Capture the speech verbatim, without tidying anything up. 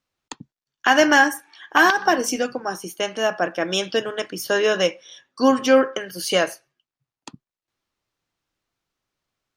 Además, ha aparecido como asistente de aparcamiento en un episodio de "Curb Your Enthusiasm".